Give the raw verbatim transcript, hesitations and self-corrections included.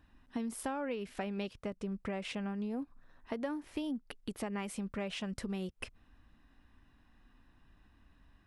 I'm sorry if I make that impression on you. I don't think it's a nice impression to make.